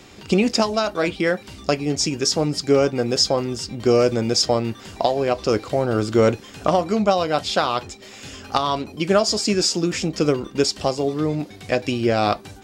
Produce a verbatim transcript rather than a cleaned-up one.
Can you tell that right here? Like you can see this one's good, and then this one's good, and then this one all the way up to the corner is good. Oh, Goombella got shocked. Um, you can also see the solution to the this puzzle room at the uh,